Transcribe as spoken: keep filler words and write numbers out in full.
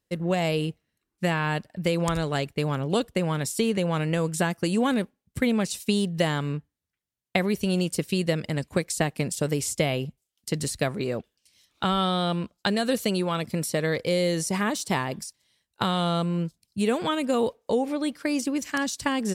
way that they want to like, they want to look, they want to see, they want to know exactly. You want to pretty much feed them everything you need to feed them in a quick second so they stay to discover you. Um, another thing you want to consider is hashtags. Um, you don't want to go overly crazy with hashtags,